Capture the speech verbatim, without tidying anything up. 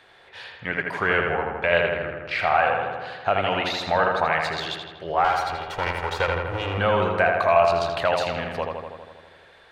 near the crib or bed of your child, having all these smart appliances just blasted twenty-four seven, we know that that causes a calcium influx.